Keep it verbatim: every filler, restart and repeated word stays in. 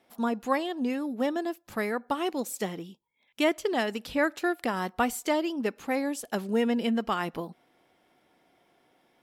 my brand new Women of Prayer Bible study. Get to know the character of God by studying the prayers of women in the Bible.